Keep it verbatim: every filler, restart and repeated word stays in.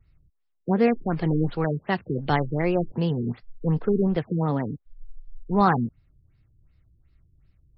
Other companies were affected by various means, including the following. one.